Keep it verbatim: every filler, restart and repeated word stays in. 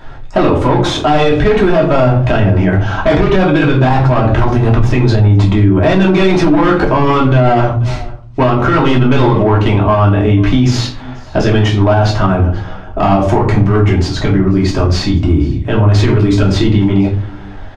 Hello folks, I appear to have, uh, I am here, I appear to have a bit of a backlog building up of things I need to do, and I'm getting to work on, uh, well, I'm currently in the middle of working on a piece, as I mentioned last time, uh, for Convergence. It's going to be released on C D, and when I say released on C D, meaning